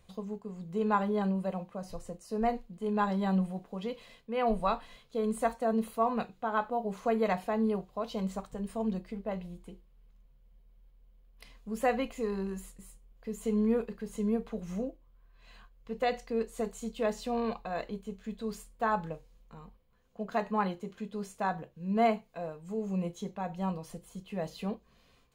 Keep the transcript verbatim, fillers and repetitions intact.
d'entre vous que vous démarriez un nouvel emploi sur cette semaine, démarriez un nouveau projet, mais on voit qu'il y a une certaine forme, par rapport au foyer, à la famille et aux proches, il y a une certaine forme de culpabilité. Vous savez que, que c'est mieux, que c'est mieux pour vous. Peut-être que cette situation euh, était plutôt stable, hein. Concrètement, elle était plutôt stable, mais euh, vous, vous n'étiez pas bien dans cette situation.